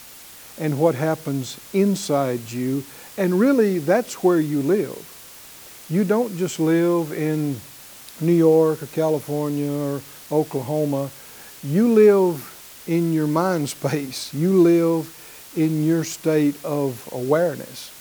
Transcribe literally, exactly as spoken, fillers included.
and what happens inside you. And really, that's where you live. You don't just live in New York or California or Oklahoma. You live in your mind space. You live in your state of awareness.